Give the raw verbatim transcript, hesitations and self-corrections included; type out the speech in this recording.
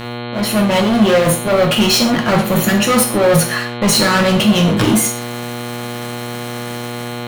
was for many years the location of the central schools for surrounding communities.